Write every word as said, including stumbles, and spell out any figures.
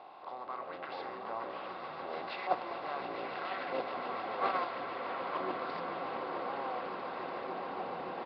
Call about a week or so, Doc. Hey, Chief, uh, the economy...